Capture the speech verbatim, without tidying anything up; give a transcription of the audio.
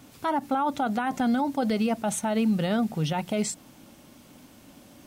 Para Plauto, a data não poderia passar em branco, já que a história